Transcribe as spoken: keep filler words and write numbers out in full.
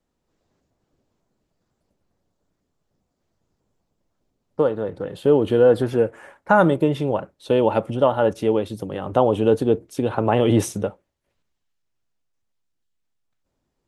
对对对，所以我觉得就是它还没更新完，所以我还不知道它的结尾是怎么样。但我觉得这个这个还蛮有意思的。